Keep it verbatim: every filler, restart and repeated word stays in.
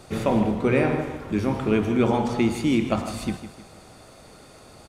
Une forme de colère de gens qui auraient voulu rentrer ici et participer.